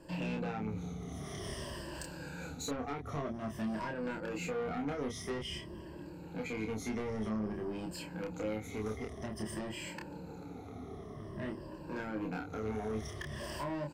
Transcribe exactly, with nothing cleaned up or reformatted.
And, um, so I caught nothing. I'm not really sure. I know there's fish. Actually, you can see there, there's a little bit of weeds right there. If you look at, that's a fish. Right? No, maybe not. Those are more weeds. Oh.